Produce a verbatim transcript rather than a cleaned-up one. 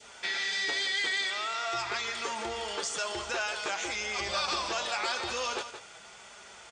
عينه سوداء كحيلة طلعت